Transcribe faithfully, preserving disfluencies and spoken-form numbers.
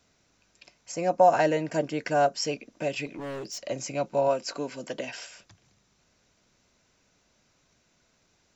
Singapore Island Country Club, Saint Patrick's Roads and Singapore School For The Deaf